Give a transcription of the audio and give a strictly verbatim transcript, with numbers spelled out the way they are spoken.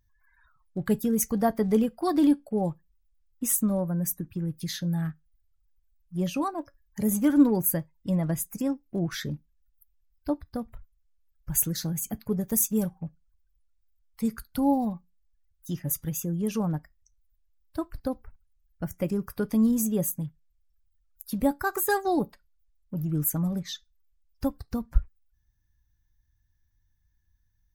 укатилась куда-то далеко-далеко, и снова наступила тишина. Ежонок развернулся и навострил уши. «Топ-топ!» — послышалось откуда-то сверху. «Ты кто?» — тихо спросил ежонок. «Топ-топ!» — повторил кто-то неизвестный. «Тебя как зовут?» — удивился малыш. «Топ-топ!»